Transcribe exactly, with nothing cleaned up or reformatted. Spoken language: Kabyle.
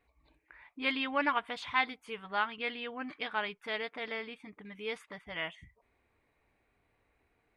Yal yiwen ɣef acḥal i tt-yebḍa, yal yiwen iɣer yettarra talalit n tmedyazt tatrart.